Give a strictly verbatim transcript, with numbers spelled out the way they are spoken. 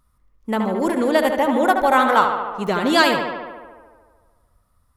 நம்ம ஊரு நூலகத்தை மூட போறாங்களாம். இது அநியாயம்.